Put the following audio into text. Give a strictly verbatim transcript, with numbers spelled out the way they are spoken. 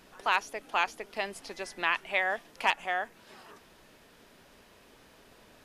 Plastic, plastic tends to just mat hair, cat hair.